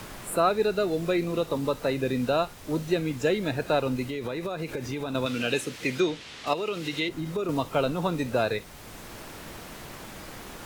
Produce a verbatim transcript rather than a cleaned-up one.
ಸಾವಿರದ ಒಂಬೈನೂರ ತೊಂಬತ್ತೈದರಿಂದ ಉದ್ಯಮಿ ಜೈ ಮೆಹ್ತಾರೊಂದಿಗೆ ವೈವಾಹಿಕ ಜೀವನವನ್ನು ನಡೆಸುತ್ತಿದ್ದು ಅವರೊಂದಿಗೆ ಇಬ್ಬರು ಮಕ್ಕಳನ್ನು ಹೊಂದಿದ್ದಾರೆ.